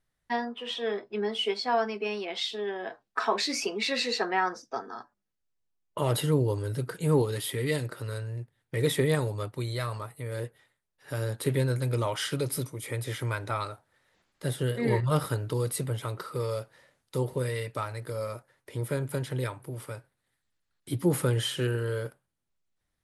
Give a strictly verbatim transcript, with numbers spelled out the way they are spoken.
嗯，就是你们学校那边也是考试形式是什么样子的呢？哦，其实我们的，因为我的学院可能每个学院我们不一样嘛，因为呃这边的那个老师的自主权其实蛮大的，但是我嗯们很多基本上课都会把那个评分分成两部分，一部分是